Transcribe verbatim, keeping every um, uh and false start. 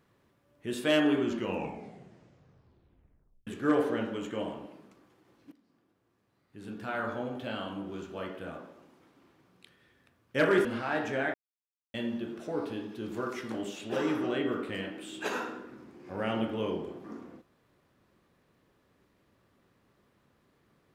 His family was gone. His girlfriend was gone. His entire hometown was wiped out. Everything hijacked and deported to virtual slave labor camps around the globe.